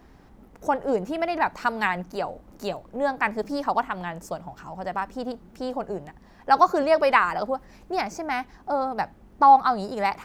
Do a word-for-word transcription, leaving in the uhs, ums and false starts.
คนอื่นที่ไม่ได้แบบทำงานเกี่ยวเกี่ยวเนื่องกันคือพี่เขาก็ทำงานส่วนของเขาเข้าใจป่ะพี่ที่พี่คนอื่นน่ะเราก็คือเรียกไปด่าแล้วก็พูดเนี่ยใช่ไหมเออแบบตองเอาอย่างนี้อีกแล้ว